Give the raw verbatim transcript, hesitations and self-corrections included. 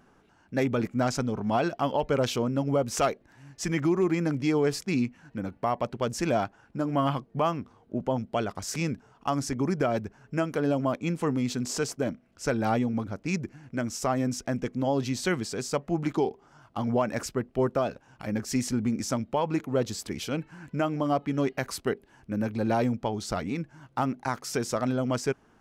Naibalik na sa normal ang operasyon ng website. Siniguro rin ng D O S T na nagpapatupad sila ng mga hakbang upang palakasin ang seguridad ng kanilang mga information system sa layong maghatid ng science and technology services sa publiko. Ang One Expert Portal ay nagsisilbing isang public registration ng mga Pinoy expert na naglalayong pahusayin ang access sa kanilang mga